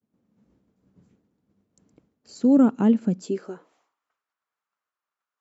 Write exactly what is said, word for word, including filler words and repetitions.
сура аль фатиха